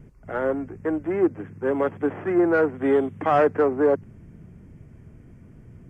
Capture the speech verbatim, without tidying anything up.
And indeed, they must be seen as being part of the